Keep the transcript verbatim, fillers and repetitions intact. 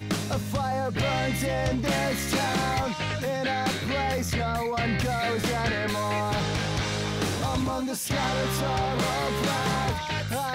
A fire burns in this town, in a place no one goes anymore. Among the scattered sorrow